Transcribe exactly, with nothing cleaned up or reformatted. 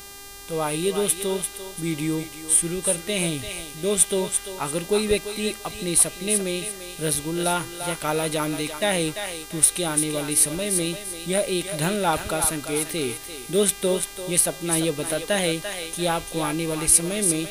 तो आइए दोस्तों वीडियो शुरू करते हैं। दोस्तों अगर कोई व्यक्ति अपने सपने में रसगुल्ला या काला जाम देखता है तो उसके आने वाले समय में यह एक धन लाभ का संकेत है। दोस्तों ये सपना यह बताता है कि आपको आने वाले समय में